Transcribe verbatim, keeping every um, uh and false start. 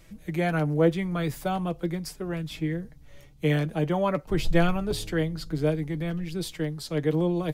Again, I'm wedging my thumb up against the wrench here, and I don't want to push down on the strings because that can damage the strings, so I get a little